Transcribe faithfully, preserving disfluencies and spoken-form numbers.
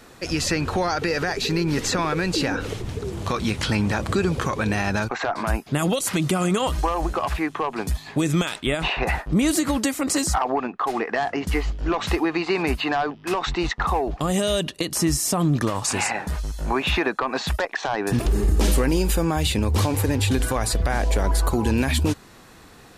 You've seen quite a bit of action in your time, haven't you? Got you cleaned up good and proper now, though. What's up, mate? Now, what's been going on? Well, we've got a few problems. With Matt, yeah? Yeah. Musical differences? I wouldn't call it that. He's just lost it with his image, you know, lost his cool. I heard it's his sunglasses. Yeah. We should have gone to Specsavers. For any information or confidential advice about drugs, call the National...